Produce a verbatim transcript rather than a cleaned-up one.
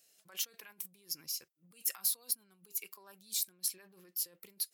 большой тренд в бизнесе. Быть осознанным, быть экологичным, исследовать принципы